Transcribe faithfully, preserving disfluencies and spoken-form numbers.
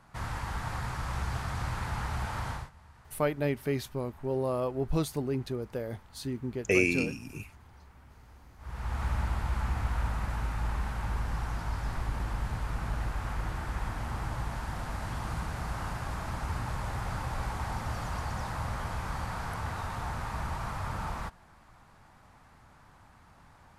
Fight Night Facebook. We'll uh, we'll post the link to it there so you can get hey. right to it.